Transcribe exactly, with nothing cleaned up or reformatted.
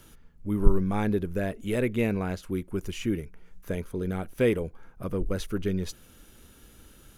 We were reminded of that yet again last week with the shooting, thankfully not fatal, of a West Virginia